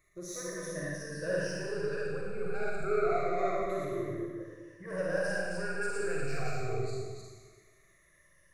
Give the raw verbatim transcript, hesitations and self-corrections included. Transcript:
The circumstances that show that when you have good opportunity, you have asked where the revenge was.